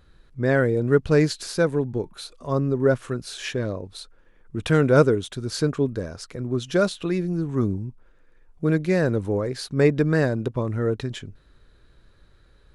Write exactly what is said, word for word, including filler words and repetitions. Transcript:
Marian replaced several books on the reference shelves, returned others to the central desk, and was just leaving the room when again a voice made demand upon her attention.